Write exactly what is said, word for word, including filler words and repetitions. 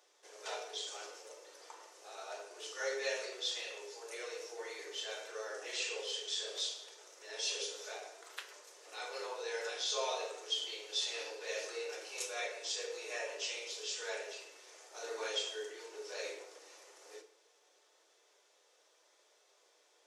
about this conflict. Uh, it was very badly mishandled for nearly four years after our initial success. And that's just a fact. When I went over there and I saw that it was being mishandled badly, and I came back and said we had to change the strategy. Otherwise, we were doomed to fail.